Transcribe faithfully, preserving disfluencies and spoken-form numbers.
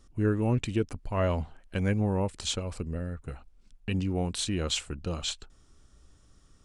We are going to get the pile, and then we're off to South America, and you won't see us for dust.